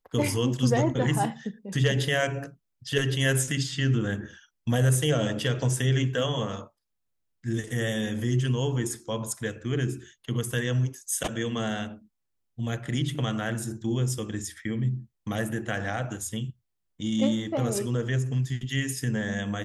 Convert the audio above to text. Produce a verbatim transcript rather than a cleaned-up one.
Porque os outros dois Verdade. tu já tinha, tu já tinha assistido, né? Mas assim, ó, eu te aconselho então, ó, é, ver de novo esse Pobres Criaturas, que eu gostaria muito de saber uma, uma crítica, uma análise tua sobre esse filme, mais detalhada, assim. E pela Perfeito. segunda vez, como tu disse, né?